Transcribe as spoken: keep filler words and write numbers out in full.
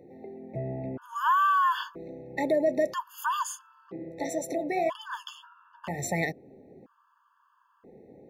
Wah, ada obat batuk fresh, rasa stroberi lagi. Rasa yang